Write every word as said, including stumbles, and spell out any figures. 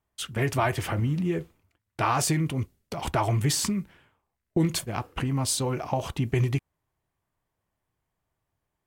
weltweite Familie da sind und auch darum wissen. Und der Abt Primas soll auch die Benediktin